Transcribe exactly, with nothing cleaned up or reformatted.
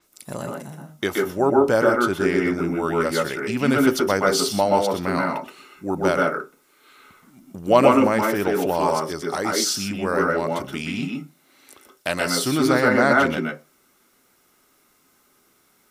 I like, I like that. If, if we're, we're better, better today than, than we were yesterday, yesterday even, even if it's by, by the smallest, smallest amount, we're, we're better. better. One, One of my, my fatal flaws is I see where, where I want to be, and, and as soon as, as I imagine it,